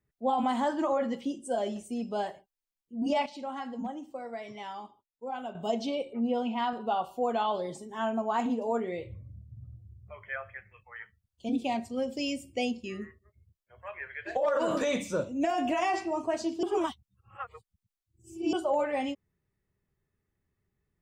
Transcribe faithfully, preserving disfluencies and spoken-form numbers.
Well, my husband ordered the pizza, you see, but we actually don't have the money for it right now. We're on a budget. We only have about four dollars, and I don't know why he'd order it. Okay, I'll cancel it for you. Can you cancel it, please? Thank you. No problem. You have a good day. Order oh, the pizza. No, can I ask you one question, please? He just order any.